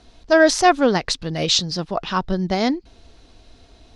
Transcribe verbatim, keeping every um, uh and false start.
There are several explanations of what happened then.